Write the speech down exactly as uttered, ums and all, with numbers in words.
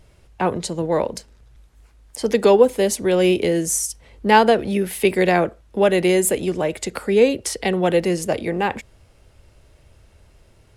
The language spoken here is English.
out into the world. So the goal with this really is, now that you've figured out what it is that you like to create and what it is that you're not